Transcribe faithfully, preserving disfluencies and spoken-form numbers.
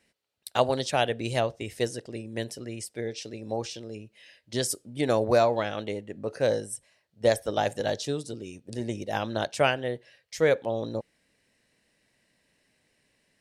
I want to try to be healthy physically, mentally, spiritually, emotionally, just, you know, well-rounded, because that's the life that I choose to lead. I'm not trying to trip on no